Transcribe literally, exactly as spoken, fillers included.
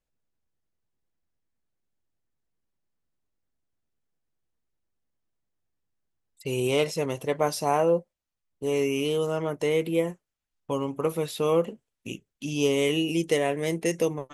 Sí, el semestre pasado le di una materia por un profesor y, y él literalmente tomaba